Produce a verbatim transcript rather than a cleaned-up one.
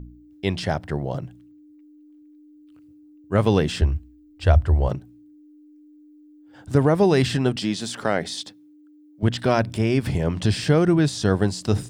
in chapter one. Revelation chapter one. The revelation of Jesus Christ, which God gave him to show to his servants the